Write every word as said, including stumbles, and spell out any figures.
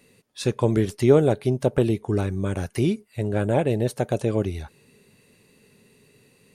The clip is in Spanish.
Se convirtió en la quinta película en maratí en ganar en esta categoría.